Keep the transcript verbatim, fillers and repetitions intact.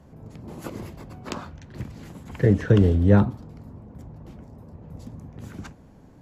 这一侧也一样。